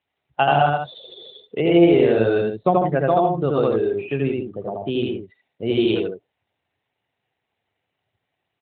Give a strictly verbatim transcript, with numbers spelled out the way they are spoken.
Ah, et euh, sans plus attendre, je vais vous présenter et euh,